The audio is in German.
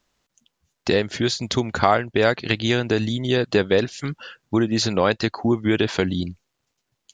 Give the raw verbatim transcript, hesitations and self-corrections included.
Der im Fürstentum Calenberg regierende Linie der Welfen wurde diese neunte Kurwürde verliehen.